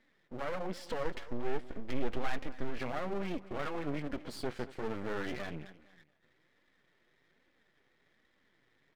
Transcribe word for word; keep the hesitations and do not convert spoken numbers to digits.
why don't we start with the Atlantic Division? Why don't we, why don't we leave the Pacific for the very end?